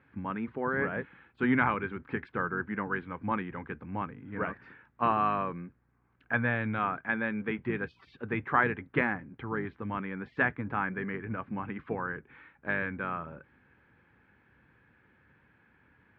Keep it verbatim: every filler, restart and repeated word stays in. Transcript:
money for it. Right. So you know how it is with Kickstarter. If you don't raise enough money, you don't get the money. You know? Right. Um, and then uh, and then they did a they tried it again to raise the money, and the second time they made enough money for it, and. Uh,